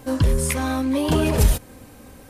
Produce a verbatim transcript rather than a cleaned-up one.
saw me.